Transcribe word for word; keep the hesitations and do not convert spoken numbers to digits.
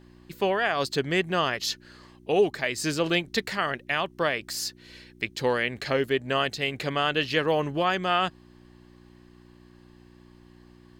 four hours to midnight. All cases are linked to current outbreaks. Victorian COVID nineteen Commander Jeroen Wiemer